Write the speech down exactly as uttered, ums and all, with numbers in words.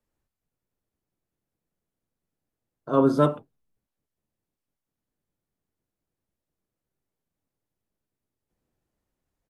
اه بالظبط.